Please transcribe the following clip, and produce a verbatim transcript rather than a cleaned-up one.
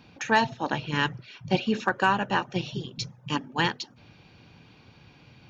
dreadful to him that he forgot about the heat and went